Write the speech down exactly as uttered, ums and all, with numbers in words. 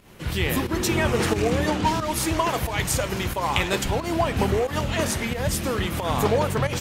The Richie Evans Memorial R L C Modified seventy-five and the Tony White Memorial S V S thirty-five. For more information,